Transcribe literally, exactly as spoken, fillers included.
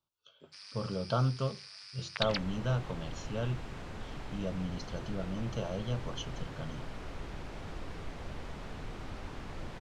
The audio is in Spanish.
Por lo tanto, está unida comercial y administrativamente a ella por su cercanía.